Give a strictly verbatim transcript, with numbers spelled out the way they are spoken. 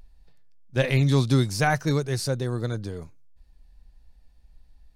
The angels do exactly what they said they were going to do.